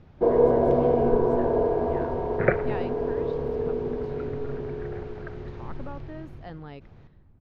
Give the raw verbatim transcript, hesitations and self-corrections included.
Yeah, I encourage this couple to talk about this and like